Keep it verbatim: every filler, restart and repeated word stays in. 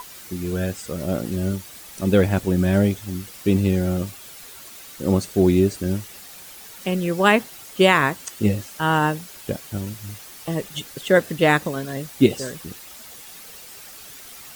the U S. I, you know, I'm very happily married and been here uh, almost four years now. And your wife, Jack? Yes. Uh, Jack Helen. Uh, short for Jacqueline, I yes. Sure. yes.